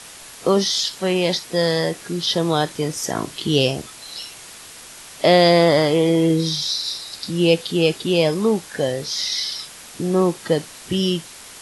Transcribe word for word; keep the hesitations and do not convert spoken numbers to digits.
hoje foi esta que me chamou a atenção, que é uh, que é que é que é Lucas no capítulo